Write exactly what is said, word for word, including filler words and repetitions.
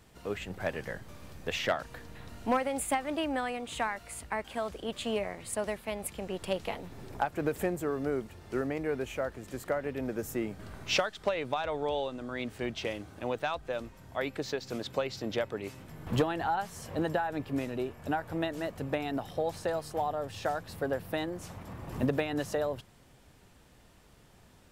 ocean predator, the shark. More than seventy million sharks are killed each year so their fins can be taken. After the fins are removed, the remainder of the shark is discarded into the sea. Sharks play a vital role in the marine food chain, and without them, our ecosystem is placed in jeopardy. Join us in the diving community in our commitment to ban the wholesale slaughter of sharks for their fins and to ban the sale of